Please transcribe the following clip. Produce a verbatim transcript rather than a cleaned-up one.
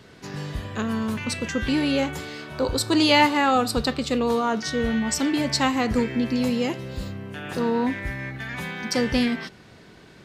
उसको छुट्टी हुई है तो उसको लिया है और सोचा कि चलो आज मौसम भी अच्छा है, धूप निकली हुई है तो चलते हैं।